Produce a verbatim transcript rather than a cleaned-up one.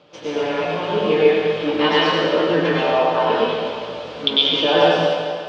Here, you ask her to draw. She does.